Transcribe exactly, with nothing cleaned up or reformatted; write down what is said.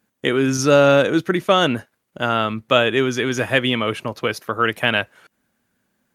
it was uh, it was pretty fun. Um, but it was it was a heavy emotional twist for her to kind of